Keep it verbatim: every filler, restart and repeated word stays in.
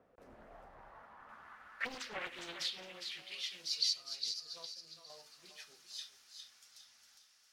Cultural and traditional traditions societies has often involved rituals.